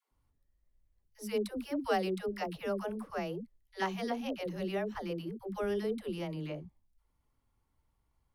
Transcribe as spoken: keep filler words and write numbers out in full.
জেতুকীয়ে পোৱালিটোক গাখীৰ অকণ খুৱাই লাহে লাহে এঢলীয়াৰ ফালেদি ওপৰলৈ তুলি আনিলে।